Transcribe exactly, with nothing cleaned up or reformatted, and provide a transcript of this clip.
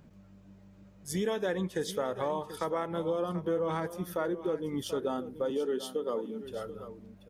زیرا در این کشورها خبرنگاران به راحتی فریب داده می‌شدند و یا رشوه قبول می‌کردند.